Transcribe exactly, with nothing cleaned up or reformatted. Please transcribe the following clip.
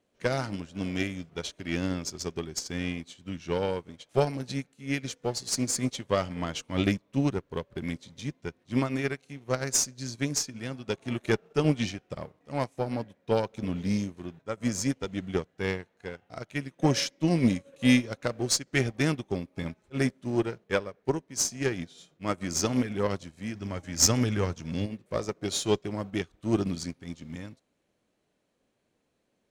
ficarmos no meio das crianças, adolescentes, dos jovens, forma de que eles possam se incentivar mais com a leitura propriamente dita, de maneira que vai se desvencilhando daquilo que é tão digital. Então, a forma do toque no livro, da visita à biblioteca, aquele costume que acabou se perdendo com o tempo. A leitura, ela propicia isso, uma visão melhor de vida, uma visão melhor de mundo, faz a pessoa ter uma abertura nos entendimentos.